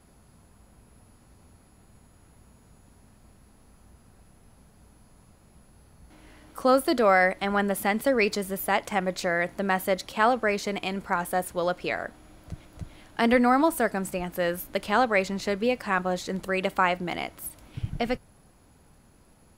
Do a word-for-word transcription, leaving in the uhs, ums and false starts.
Close the door, and when the sensor reaches the set temperature, the message "Calibration in process" will appear. Under normal circumstances, the calibration should be accomplished in three to five minutes. If a